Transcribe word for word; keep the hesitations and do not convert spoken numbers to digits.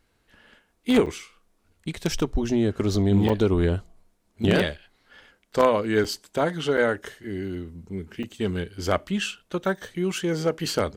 I już. I ktoś to później, jak rozumiem, nie. moderuje. Nie? Nie. To jest tak, że jak klikniemy zapisz, to tak już jest zapisane.